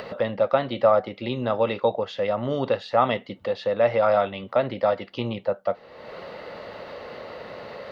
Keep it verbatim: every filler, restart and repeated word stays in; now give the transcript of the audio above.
enda kandidaadid linnavolikogusse ja muudesse ametitesse lähiajal ning kandidaadid kinnitada